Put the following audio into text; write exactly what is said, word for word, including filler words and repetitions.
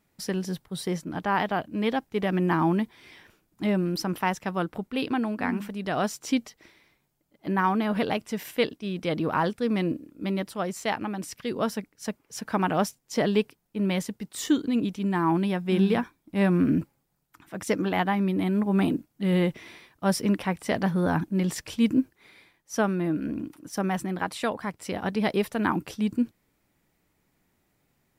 udsættelsesprocessen, og der er der netop det der med navne, øhm, som faktisk har voldt problemer nogle gange, mm. fordi der også tit, navne er jo heller ikke tilfældige, det er de jo aldrig, men, men jeg tror især, når man skriver, så, så, så kommer der også til at ligge en masse betydning i de navne, jeg vælger. Mm. Øhm, for eksempel er der i min anden roman øh, også en karakter, der hedder Niels Klitten, som, øhm, som er sådan en ret sjov karakter, og det her efternavn Klitten,